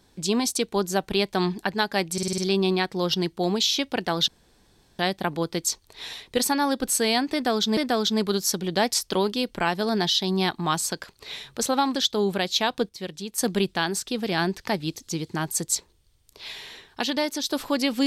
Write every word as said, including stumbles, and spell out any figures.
видимости под запретом. Однако отделение неотложной помощи продолжает работать. Персонал и пациенты должны, должны будут соблюдать строгие правила ношения масок. По словам, что у врача подтвердится британский вариант ковид девятнадцать. Ожидается, что в ходе